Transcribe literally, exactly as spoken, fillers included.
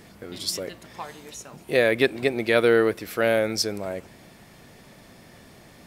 It was you just like did the party yourself. Yeah, getting getting together with your friends and like